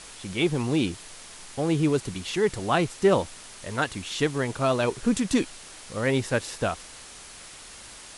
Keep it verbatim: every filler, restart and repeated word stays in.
She gave him leave, only he was to be sure to lie still, and not to shiver and call out "Hoot toot toot," or any such stuff.